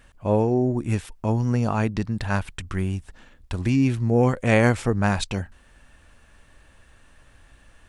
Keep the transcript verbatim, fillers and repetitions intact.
Oh, if only I didn't have to breathe, to leave more air for Master.